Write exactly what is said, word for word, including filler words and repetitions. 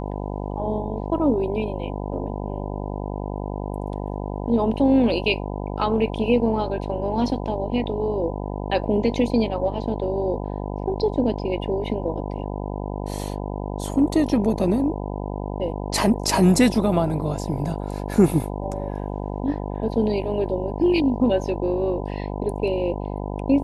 어, 서로 윈윈이네, 그러면. 음. 아니, 엄청 이게 아무리 기계공학을 전공하셨다고 해도, 아니, 공대 출신이라고 하셔도 손재주가 되게 좋으신 것 같아요. 손재주보다는 네. 잔, 잔재주가 많은 것 같습니다. 어, 저는 이런 걸 너무 흥미로워가지고, 이렇게